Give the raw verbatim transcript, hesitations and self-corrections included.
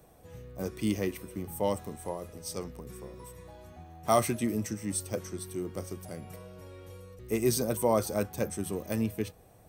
and a pH between five point five and seven point five. How should you introduce tetras to a better tank? It isn't advised to add tetras or any fish